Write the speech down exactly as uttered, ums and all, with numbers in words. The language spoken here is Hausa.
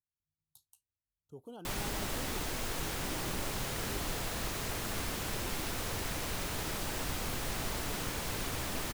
To kuna nan